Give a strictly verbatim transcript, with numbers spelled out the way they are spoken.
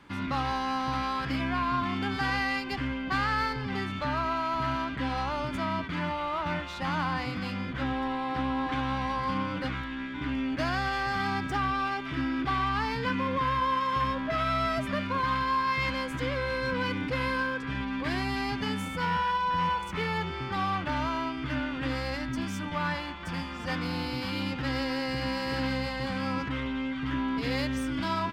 Body round the leg, and his buckles of pure shining gold. The tartan mile of war was the finest you had killed, with his soft skin all under it, as white as any milk. It's no